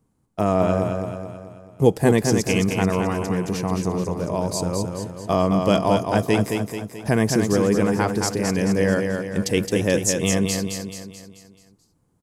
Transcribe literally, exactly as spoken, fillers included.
Uh, well, Penix's game kind of reminds me of Deshaun's a little bit also. Um, but I'll, I think Penix is really going to have to stand in there and take the hits and